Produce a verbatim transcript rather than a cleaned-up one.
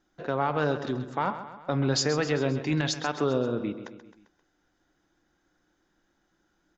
acabava de triomfar amb la seva gegantina estàtua de David.